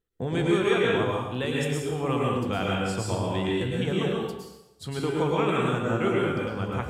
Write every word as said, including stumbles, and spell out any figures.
Om vi börjar då, längst upp på våra notvärden så har vi en hel not. Så om vi då kollar den här rummet, de här